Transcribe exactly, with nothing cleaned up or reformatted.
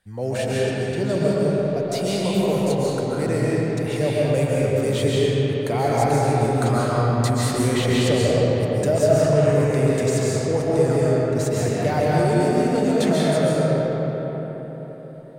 Emotion, dealing with a team of folks who are committed to help make your vision God has given you come to fruition. So it doesn't hurt anything to support them, to say, I got you, even in terms of